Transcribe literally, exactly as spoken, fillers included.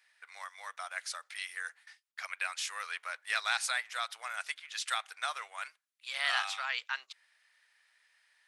bit more and more about X R P here coming down shortly. But yeah, last night you dropped one, and I think you just dropped another one. Yeah, that's uh, right. And